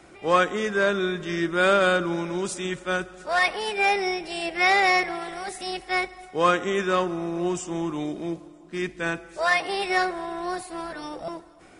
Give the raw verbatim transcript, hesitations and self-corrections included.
وإذا الجبال نسفت وإذا الجبال نسفت وإذا الرسل أقتت وإذا الرسل أقتت